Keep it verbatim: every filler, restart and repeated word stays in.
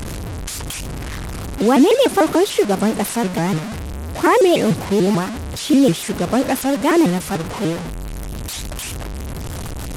Wane ne farkon shugaban ƙasar Ghana? Kwame Nkrumah shi ne shugaban ƙasar Ghana na farko.